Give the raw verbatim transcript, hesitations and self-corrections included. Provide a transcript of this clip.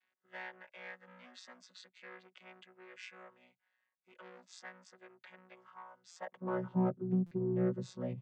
Then, ere the new sense of security came to reassure me, the old sense of impending harm set my heart leaping nervously.